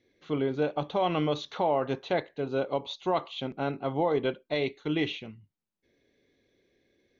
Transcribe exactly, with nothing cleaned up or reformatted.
The autonomous car detected the obstruction and avoided a collision.